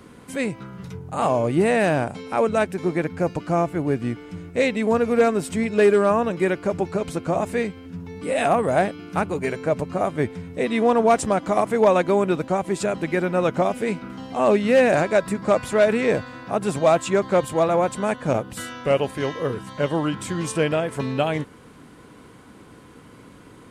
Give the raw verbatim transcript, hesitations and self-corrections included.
Coffee? Oh, yeah. I would like to go get a cup of coffee with you. Hey, do you want to go down the street later on and get a couple cups of coffee? Yeah, all right. I'll go get a cup of coffee. Hey, do you want to watch my coffee while I go into the coffee shop to get another coffee? Oh, yeah. I got two cups right here. I'll just watch your cups while I watch my cups. Battlefield Earth, every Tuesday night from nine